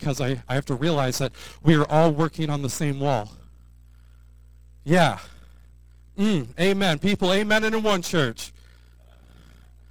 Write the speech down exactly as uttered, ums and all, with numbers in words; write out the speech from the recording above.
because I, I have to realize that we are all working on the same wall. Yeah. Mm, amen. People, amen in one church.